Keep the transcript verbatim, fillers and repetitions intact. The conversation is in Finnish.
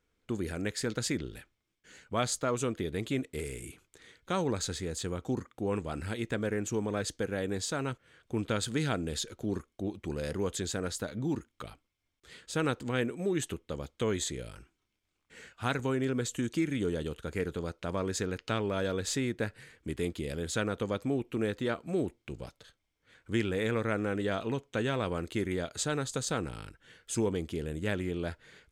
Tuvihannekselta sille. Vastaus on tietenkin ei. Kaulassa sijaitseva kurkku on vanha Itämeren suomalaisperäinen sana, kun taas vihanneskurkku tulee ruotsin sanasta gurka. Sanat vain muistuttavat toisiaan. Harvoin ilmestyy kirjoja, jotka kertovat tavalliselle tallaajalle siitä, miten kielen sanat ovat muuttuneet ja muuttuvat. Ville Elorannan ja Lotta Jalavan kirja Sanasta sanaan, suomen kielen jäljillä,